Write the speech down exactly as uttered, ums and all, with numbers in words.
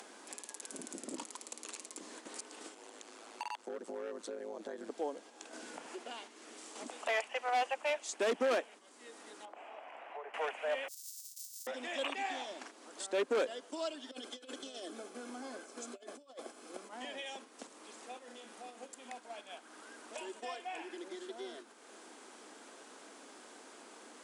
forty-four Edward seventy-one, taser deployment. Clear, supervisor, clear. Stay put. forty-four, stand. You're going to get it again. Stay put. Stay put or you're going to get it again. Stay put. Get him. Just cover him. Hook him up right now. Stay put or you're going to get it again.